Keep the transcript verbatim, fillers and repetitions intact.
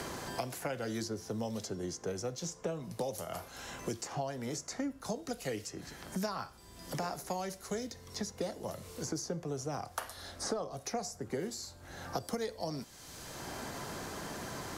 I'm afraid I use a thermometer these days. I just don't bother with timing. It's too complicated. That, about five quid, just get one. It's as simple as that. So I truss the goose. I put it on